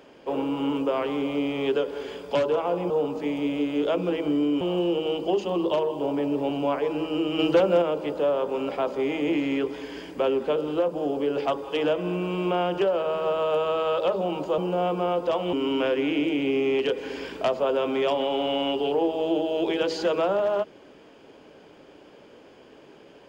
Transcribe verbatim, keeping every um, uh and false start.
بعيد قد علمهم في أمر ينقص الأرض منهم وعندنا كتاب حفيظ بل كذبوا بالحق لما جاءهم فهمنا ما تمريج أفلم ينظروا إلى السماء